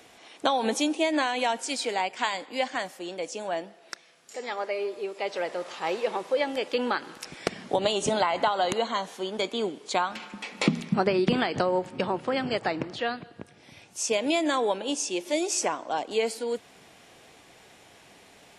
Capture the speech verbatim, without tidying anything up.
那我們今天呢，要繼續來看約翰福音的經文。今日我哋要繼續嚟到睇約翰福音嘅經文。我們已經來到了約翰福音的第五章。我哋已經嚟到約翰福音嘅第五章。前面呢，我們一起分享了耶穌